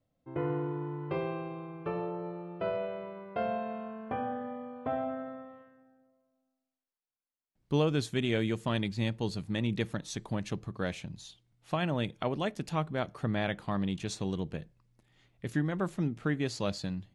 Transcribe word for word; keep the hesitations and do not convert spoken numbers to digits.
Below this video, you'll find examples of many different sequential progressions. Finally, I would like to talk about chromatic harmony just a little bit. If you remember from the previous lesson,